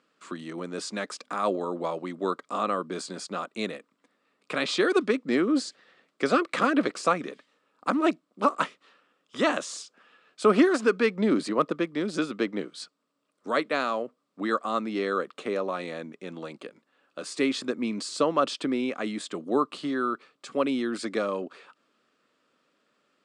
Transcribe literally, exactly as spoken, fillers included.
for you in this next hour while we work on our business, not in it. Can I share the big news? Because I'm kind of excited. I'm like, well, I, yes. So here's the big news. You want the big news? This is the big news. Right now, we are on the air at K L I N in Lincoln, a station that means so much to me. I used to work here twenty years ago.